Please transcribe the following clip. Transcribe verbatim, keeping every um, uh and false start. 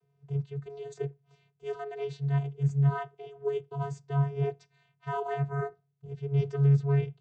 think you can use it. The elimination diet is not a weight loss diet. However, if you need to lose weight,